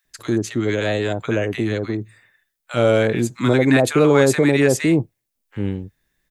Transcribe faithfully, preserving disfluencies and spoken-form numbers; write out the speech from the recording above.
कोई अच्छी वगैरह है या पोलैरिटी है कोई, मतलब नेचुरल वॉइस है मेरी ऐसी।